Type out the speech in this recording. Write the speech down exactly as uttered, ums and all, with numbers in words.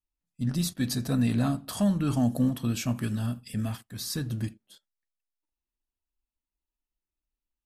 Il dispute cette année-là trente-deux rencontres de championnat et marque sept buts.